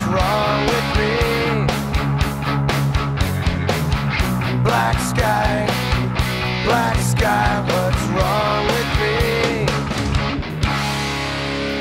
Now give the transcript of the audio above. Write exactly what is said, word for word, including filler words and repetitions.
wrong with me? Black sky, black sky, what's wrong with me?